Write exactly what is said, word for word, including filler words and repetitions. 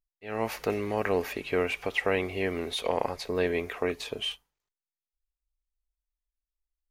They are often model figures portraying humans or other living creatures.